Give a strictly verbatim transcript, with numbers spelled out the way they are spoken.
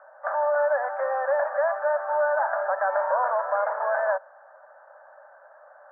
Puede querer que se pueda, sácalo todo para afuera.